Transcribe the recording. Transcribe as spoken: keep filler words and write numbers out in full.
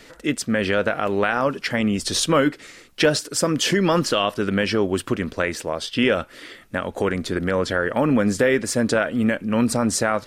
its measure that allowed trainees to smoke just some two months after the measure was put in place last year. Now, according to the military on Wednesday, the centre in Nonsan South